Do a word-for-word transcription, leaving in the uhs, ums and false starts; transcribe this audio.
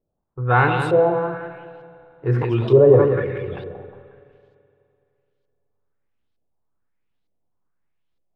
Danza, escultura y arquitectura.